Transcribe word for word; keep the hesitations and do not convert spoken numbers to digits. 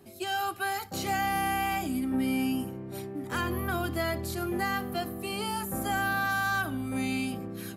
You betrayed me, and I know that you'll never feel sorry